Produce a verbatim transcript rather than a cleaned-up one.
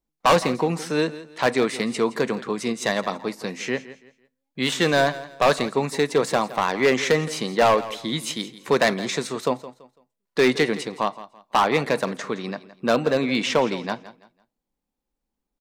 保险公司他就寻求各种途径想要挽回损失。于是呢，保险公司就向法院申请要提起附带民事诉讼。对于这种情况，法院该怎么处理呢？能不能予以受理呢？